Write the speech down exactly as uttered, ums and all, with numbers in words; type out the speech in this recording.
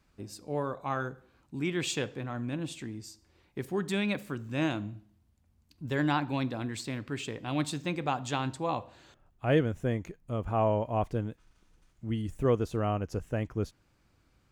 or our leadership in our ministries, if we're doing it for them, they're not going to understand and appreciate it. And I want you to think about John twelve. I even think of how often we throw this around. It's a thankless